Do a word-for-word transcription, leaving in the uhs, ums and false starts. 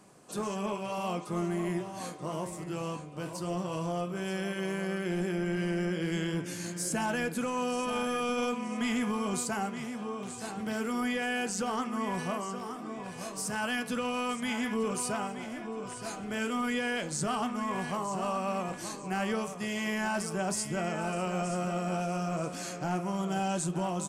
کنی آفتاب بتابه سرت رو میبوسم به روی زانوها سرت رو میبوسم به روی زانوها نیفتی از دستم همون از باز